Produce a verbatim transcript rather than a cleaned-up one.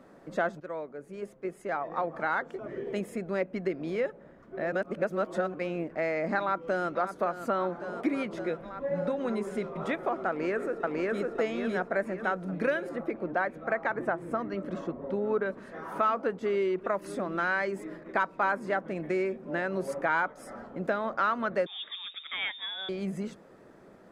As drogas, em especial ao crack, tem sido uma epidemia. É, nós também é, relatando a situação crítica do município de Fortaleza, que tem apresentado grandes dificuldades, precarização da infraestrutura, falta de profissionais capazes de atender, né, nos C A Ps. Então, há uma... De... Existe